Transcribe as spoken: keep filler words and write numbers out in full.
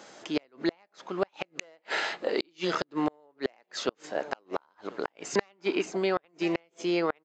كيالو بالعكس كل واحد يجي يخدمو بالعكس. شوف طلع البلايص، انا عندي اسمي وعندي ناسي وعندي